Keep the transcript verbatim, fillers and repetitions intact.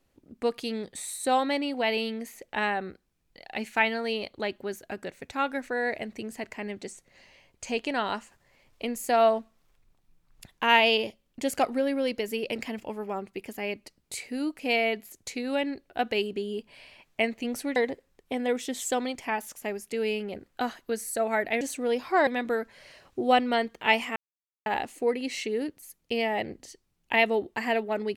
booking so many weddings. Um, I finally like was a good photographer and things had kind of just taken off. And so I just got really, really busy and kind of overwhelmed because I had two kids, two and a baby, and things were hard. And there was just so many tasks I was doing, and oh, it was so hard. I was just really hard. I remember one month I had uh, forty shoots, and I have a I had a one week